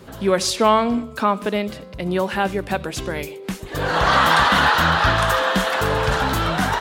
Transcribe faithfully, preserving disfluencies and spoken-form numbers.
You are strong, confident, and you'll have your pepper spray.